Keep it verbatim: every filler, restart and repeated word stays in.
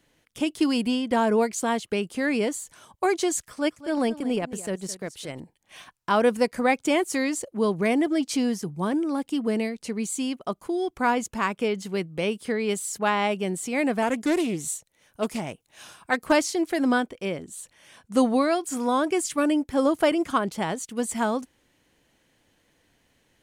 K Q E D dot org slash Bay Curious, or just click, click the link the in the episode, in the episode description. description. Out of the correct answers, we'll randomly choose one lucky winner to receive a cool prize package with Bay Curious swag and Sierra Nevada goodies. Okay, our question for the month is, the world's longest running pillow fighting contest was held